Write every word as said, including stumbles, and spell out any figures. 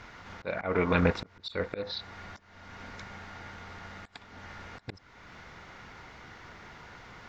the outer limits of the surface.